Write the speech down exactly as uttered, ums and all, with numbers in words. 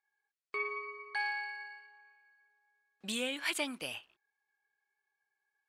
미엘 화장대